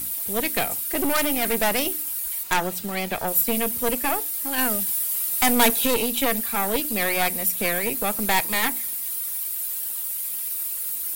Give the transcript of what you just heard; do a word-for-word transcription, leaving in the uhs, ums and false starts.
Politico. Good morning, everybody. Alice Miranda Olstein of Politico. Hello. And my K H N colleague, Mary Agnes Carey. Welcome back, Mac.